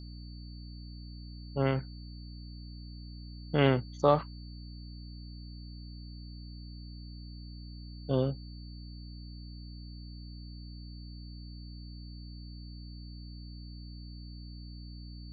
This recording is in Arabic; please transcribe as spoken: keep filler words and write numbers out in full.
إمم، إمم، صح، إمم،